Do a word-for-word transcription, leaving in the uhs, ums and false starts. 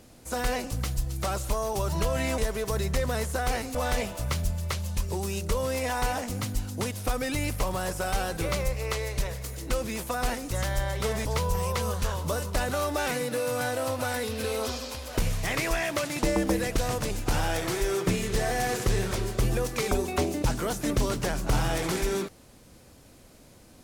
Fast forward, no real, everybody they my side. Why? We going high with family for my side. No be fight, no be oh, but I don't mind, oh, I don't mind, oh. Anywhere money they may they call me, I will be there still. Look, look, across the border, I will.